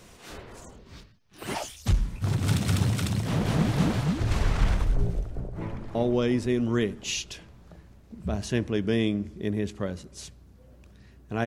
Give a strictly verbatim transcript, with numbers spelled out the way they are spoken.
Always enriched by simply being in His presence. And I